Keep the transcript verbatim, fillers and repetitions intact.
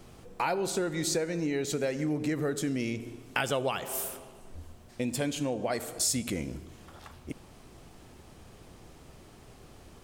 I will serve you seven years so that you will give her to me as a wife. Intentional wife seeking.